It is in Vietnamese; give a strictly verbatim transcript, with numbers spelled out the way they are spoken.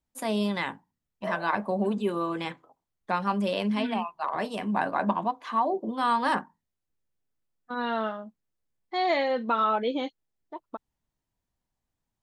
sen nè, hoặc gỏi củ hủ dừa nè. Còn không thì em thấy là Ừ. gỏi giảm bợ, gỏi bò bóc thấu cũng ngon á. À, thế bò đi ha. Chắc